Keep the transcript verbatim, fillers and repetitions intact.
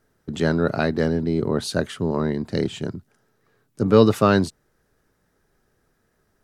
gender identity or sexual orientation. The bill defines